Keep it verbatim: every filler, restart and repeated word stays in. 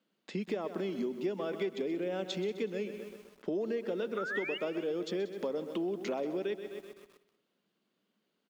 ઠીક છે, આપણે યોગ્ય માર્ગે જઈ રહ્યા છીએ કે નહીં? ફોન એક અલગ રસ્તો બતાવી રહ્યો છે, પરંતુ ડ્રાઈવર એક